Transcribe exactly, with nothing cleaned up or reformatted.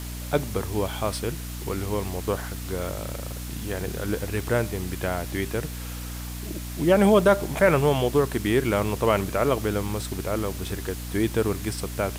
اكبر هو حاصل، واللي هو الموضوع حق يعني الريبراندين بتاع تويتر. ويعني هو ده فعلا هو موضوع كبير، لانه طبعا بيتعلق بإيلون ماسك وبيتعلق بشركة تويتر والقصة بتاعته